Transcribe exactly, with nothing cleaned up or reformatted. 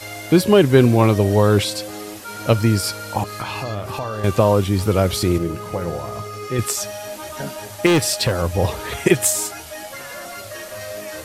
This might have been one of the worst of these uh, horror anthologies that I've seen in quite a while. It's, it's terrible. It's...